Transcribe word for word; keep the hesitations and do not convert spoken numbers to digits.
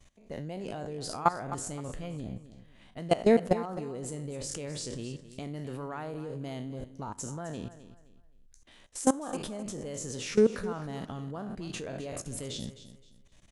that many others are of the same opinion, and that their value is in their scarcity and in the variety of men with lots of money. Somewhat akin to this is a shrewd comment on one feature of the exposition.